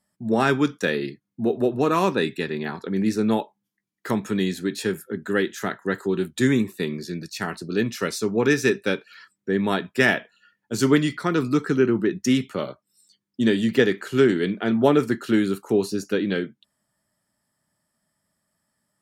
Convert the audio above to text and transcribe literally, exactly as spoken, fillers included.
why would they? What, what, what are they getting out? I mean, these are not companies which have a great track record of doing things in the charitable interest. So what is it that they might get? And so when you kind of look a little bit deeper, you know, you get a clue. And, and one of the clues, of course, is that, you know,